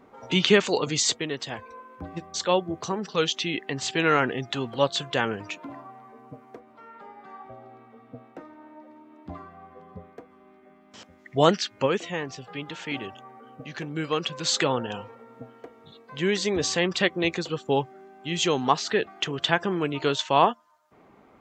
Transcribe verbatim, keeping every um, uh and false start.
Be careful of his spin attack. His skull will come close to you and spin around and do lots of damage. Once both hands have been defeated, you can move on to the skull now. Using the same technique as before, use your musket to attack him when he goes far,